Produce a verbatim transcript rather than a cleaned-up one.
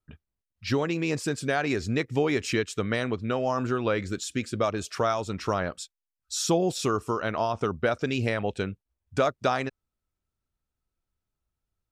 Joining me in Cincinnati is Nick Vujicic, the man with no arms or legs that speaks about his trials and triumphs. Soul surfer and author Bethany Hamilton, Duck Dynasty.